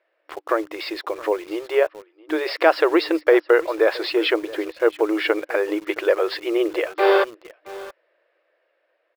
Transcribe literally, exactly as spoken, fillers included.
for chronic disease control in India to discuss a recent paper on the association between air pollution and lipid levels in India.